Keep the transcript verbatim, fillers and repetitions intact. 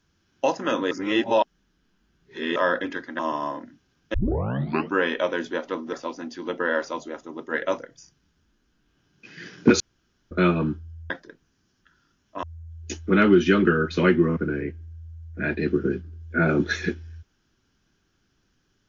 ultimately, innate laws are interconnected. Um, liberate others, we have to liberate ourselves, and to liberate ourselves, we have to liberate others. This, um, um, when I was younger, so I grew up in a bad neighborhood. Um,